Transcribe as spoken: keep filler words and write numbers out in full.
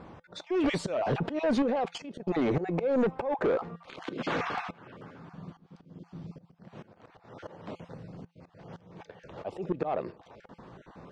Excuse me, sir. It appears you have cheated me in a game of poker. I think we got him.